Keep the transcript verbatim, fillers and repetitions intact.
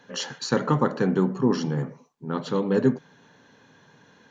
Lecz sarkofag ten był próżny, no co meduk